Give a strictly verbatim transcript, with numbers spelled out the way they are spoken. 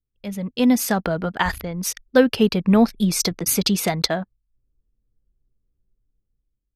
is an inner suburb of Athens located northeast of the city centre.